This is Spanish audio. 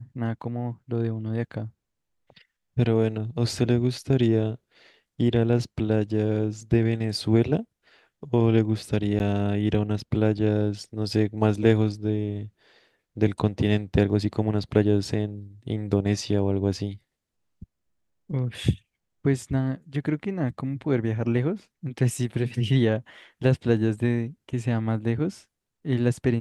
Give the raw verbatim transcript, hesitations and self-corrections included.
nada como lo de uno de acá. Pero bueno, ¿a usted le gustaría ir a las playas de Venezuela o le gustaría ir a unas playas, no sé, más lejos de, del continente, algo así como unas playas en Indonesia o algo así? Uf, pues nada, yo creo que nada, como poder viajar lejos, entonces sí preferiría las playas de que sea más lejos, y la experiencia